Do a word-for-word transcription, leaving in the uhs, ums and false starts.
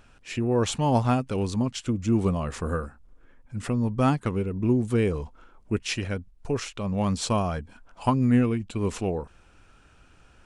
She wore a small hat that was much too juvenile for her, and from the back of it a blue veil, which she had pushed on one side, hung nearly to the floor.